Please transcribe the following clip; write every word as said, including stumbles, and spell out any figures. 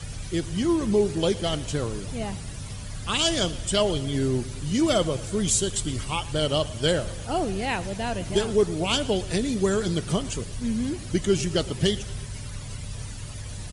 If you remove Lake Ontario, yeah. I am telling you, you have a three sixty hotbed up there. Oh, yeah, without a doubt. That would rival anywhere in the country. Mm-hmm. Because you've got the Patriots.